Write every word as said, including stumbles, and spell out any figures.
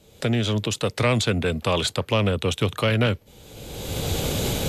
niin sanotusta transcendentaalista planeetoista, jotka ei näy